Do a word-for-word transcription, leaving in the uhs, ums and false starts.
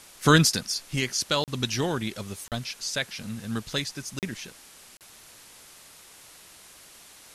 For instance, he expelled the majority of the French section and replaced its leadership.